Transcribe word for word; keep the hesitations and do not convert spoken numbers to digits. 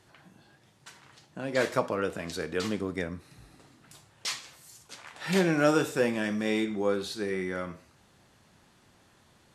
And I got a couple other things I did. Let me go get them. And another thing I made was a um,